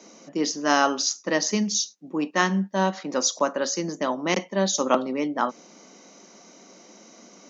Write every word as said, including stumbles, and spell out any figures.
des dels tres-cents vuitanta fins als quatre-cents deu metres sobre el nivell del mar.